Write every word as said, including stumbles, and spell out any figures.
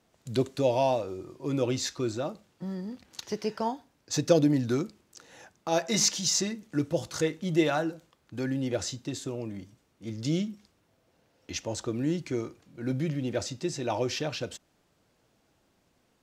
doctorat euh, honoris causa. Mmh. C'était quand? C'était en deux mille deux, a esquissé le portrait idéal de l'université selon lui. Il dit, et je pense comme lui, que le but de l'université, c'est la recherche absolue.